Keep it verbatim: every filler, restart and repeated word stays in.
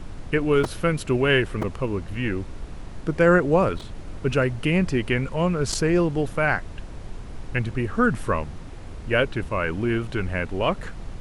It was fenced away from the public view, but there it was, a gigantic and unassailable fact, and to be heard from. Yet if I lived and had luck,